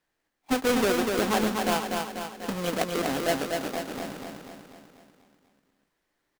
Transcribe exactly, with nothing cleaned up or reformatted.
해보려고 하는 하라.